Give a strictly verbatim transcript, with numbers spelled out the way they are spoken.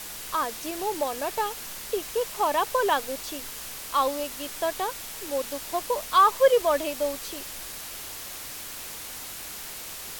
ଆଜି ମୋ ମନଟା ଟିକେ ଖରାପ ଲାଗୁଛି, ଆଉ ଏ ଗୀତଟା ମୋ ଦୁଃଖକୁ ଆହୁରି ବଢ଼େଇ ଦଉଛି।